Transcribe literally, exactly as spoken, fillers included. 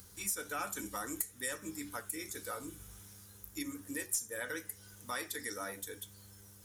Dieser Datenbank werden die Pakete dann im Netzwerk weitergeleitet.